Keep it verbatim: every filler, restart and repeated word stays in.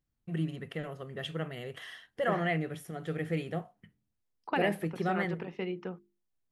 brividi perché non lo so, mi piace pure a me, però non è il mio personaggio preferito. Qual è Però il tuo personaggio effettivamente preferito?